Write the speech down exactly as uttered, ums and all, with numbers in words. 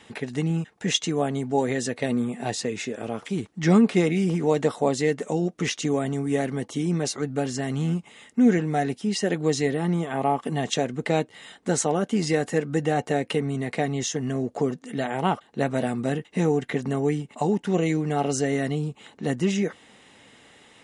کردنی پشتیوانی بۆ هێزەکانی ئاسایشی عێراقی. جۆن کێری هیوا دەخوازێت ئەو پشتیوانی و یارمەتی مەسعود بەرزانی نورالمالکی سەرۆکوەزیرانی عێراق ناچار بکات دەسەڵاتی زیاتر بداتە کەمینەکانی سوننە و کورد لە عێراق لە بەرامبەر هێورکردنەوەی ئەو تووڕێی و ناڕزایانەی لە دژی